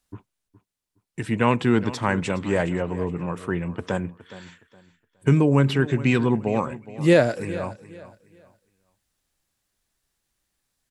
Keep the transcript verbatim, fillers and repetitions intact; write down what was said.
if you don't do it the time jump, yeah, you have a little bit more freedom, but then in the winter could be a little boring. Yeah, you know? yeah, yeah.